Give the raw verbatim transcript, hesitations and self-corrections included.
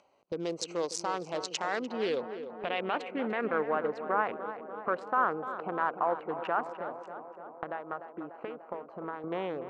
The minstrel's song has charmed you, but I must remember what is right, for songs cannot alter justice, and I must be faithful to my name.